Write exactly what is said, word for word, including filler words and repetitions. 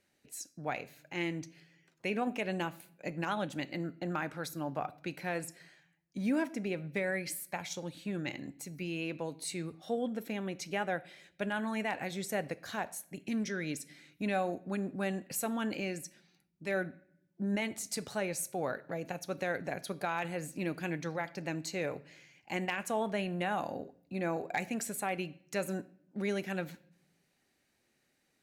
wife. And they don't get enough acknowledgement in, in my personal book, because you have to be a very special human to be able to hold the family together. But not only that, as you said, the cuts, the injuries, you know, when, when someone is, they're meant to play a sport, right? That's what they're, that's what God has, you know, kind of directed them to. And that's all they know. You know, I think society doesn't really kind of